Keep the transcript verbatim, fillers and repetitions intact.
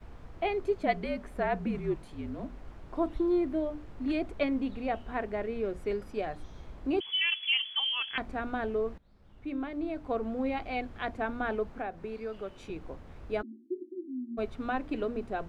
En tich adek saa abiriyo otieno, koth nyidho, liet en digri apar gariyo Celsius. Ng'ich atamalo, pi manie kor muya en atamalo prabiriyo gochiko. Yamo ng'wech mar kilomita